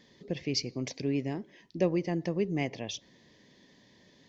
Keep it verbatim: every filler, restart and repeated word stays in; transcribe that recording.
superfície construïda de vuitanta-vuit metres.